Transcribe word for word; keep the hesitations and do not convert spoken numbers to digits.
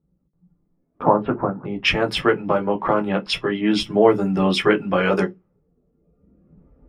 Consequently, chants written by Mokranjac were used more than those written by other